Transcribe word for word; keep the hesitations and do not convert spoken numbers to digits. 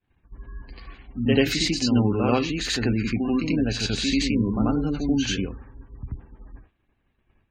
Dèficits neurològics que dificultin l'exercici normal de la funció.